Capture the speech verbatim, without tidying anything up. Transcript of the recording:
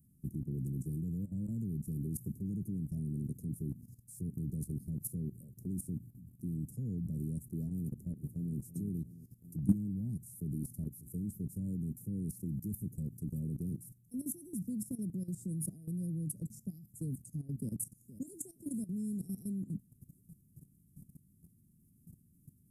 people with an agenda. There are other agendas. The political environment in the country certainly doesn't help. So uh, police are being told by the F B I and the Department of Homeland Security to be on watch for these types of things, which are notoriously difficult to guard against. And they say these big celebrations are, in their words, attractive targets. What exactly does that mean? Uh, and